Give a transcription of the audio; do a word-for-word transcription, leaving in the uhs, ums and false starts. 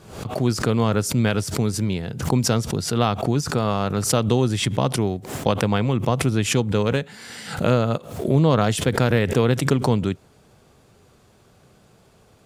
acuz că nu a răs- mi-a răspuns mie. Cum ți-am spus, îl acuz că a lăsat douăzeci și patru, poate mai mult, patruzeci și opt de ore uh, un oraș pe care teoretic îl conduce.